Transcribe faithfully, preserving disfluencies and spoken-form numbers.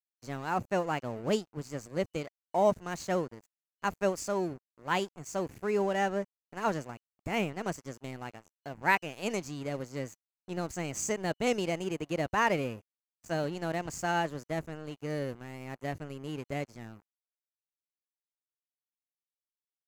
You know, I felt like a weight was just lifted off my shoulders. I felt so light and so free or whatever. And I was just like, damn, that must have just been like a, a rack of energy that was just, you know what I'm saying, sitting up in me that needed to get up out of there. So, you know, that massage was definitely good, man. I definitely needed that jump.